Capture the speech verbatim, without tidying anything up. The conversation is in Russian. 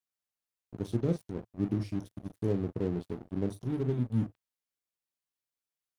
Государства, ведущие экспедиционный промысел, демонстрировали гибкость.